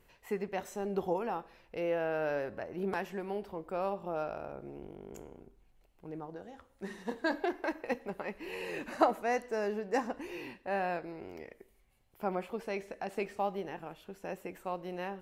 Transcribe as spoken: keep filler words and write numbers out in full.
C'est des personnes drôles et euh, bah, l'image le montre encore. Euh, on est mort de rire. Non, en fait, je veux dire, euh, enfin moi je trouve ça ex assez extraordinaire. Je trouve ça assez extraordinaire